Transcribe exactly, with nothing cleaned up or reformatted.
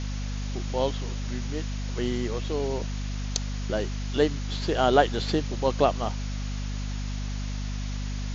footballs. We meet. We also like like uh, like the same football club lah.